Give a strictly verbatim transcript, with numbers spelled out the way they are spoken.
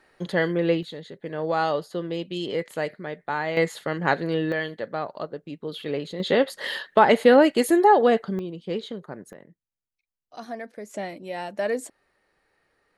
term relationship in a while. So maybe it's like my bias from having learned about other people's relationships. But I feel like, isn't that where communication comes in? one hundred percent. Yeah, that is